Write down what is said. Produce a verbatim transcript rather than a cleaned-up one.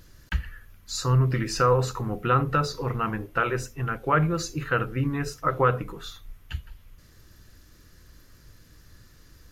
Son utilizados como plantas ornamentales en acuarios y jardines acuáticos.